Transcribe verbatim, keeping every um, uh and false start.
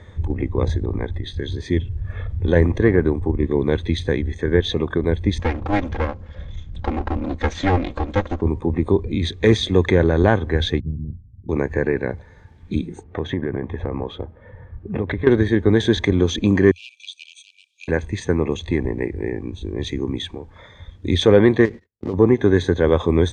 público hace de un artista, es decir, la entrega de un público a un artista y viceversa, lo que un artista encuentra como comunicación y contacto con un público es, es lo que a la larga se llama una carrera y posiblemente famosa. Lo que quiero decir con eso es que los ingredientes el artista no los tiene en, en, en sí mismo, y solamente lo bonito de este trabajo no es